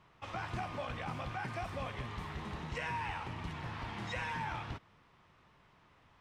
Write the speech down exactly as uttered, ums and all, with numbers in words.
I'm back up on you. I'm back up on you. Yeah! Yeah!